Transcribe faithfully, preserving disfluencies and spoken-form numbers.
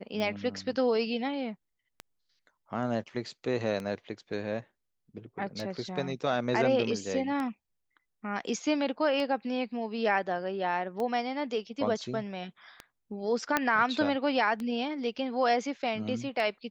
Netflix पे हम्म। तो होएगी ना ये? हाँ नेटफ्लिक्स पे है, नेटफ्लिक्स पे है। बिल्कुल, अच्छा नेटफ्लिक्स पे अच्छा। नहीं तो अरे अमेजन पे मिल इससे जाएगी। ना, हाँ इससे मेरे को एक अपनी एक मूवी याद आ गई यार, वो मैंने ना देखी थी कौन सी? बचपन में। वो उसका नाम तो अच्छा। मेरे को याद नहीं है, लेकिन वो ऐसी हम्म। फैंटेसी टाइप की